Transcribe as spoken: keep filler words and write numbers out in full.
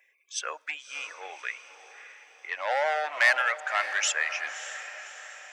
So be ye holy in all manner of conversation,